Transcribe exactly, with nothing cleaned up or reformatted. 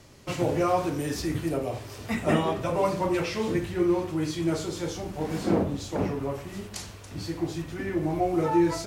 Je vous regarde, mais c'est écrit là-bas. Alors, d'abord, une première chose, les Cléonautes, oui, c'est une association de professeurs d'histoire-géographie qui s'est constituée au moment où la D S